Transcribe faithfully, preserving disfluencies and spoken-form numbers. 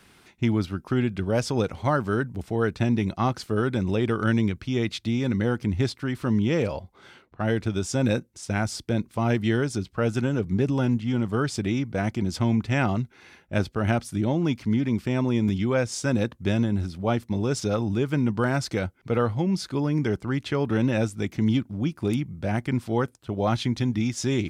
He was recruited to wrestle at Harvard before attending Oxford and later earning a P H D in American history from Yale. Prior to the Senate, Sass spent five years as president of Midland University back in his hometown. As perhaps the only commuting family in the U S Senate, Ben and his wife Melissa live in Nebraska, but are homeschooling their three children as they commute weekly back and forth to Washington, D C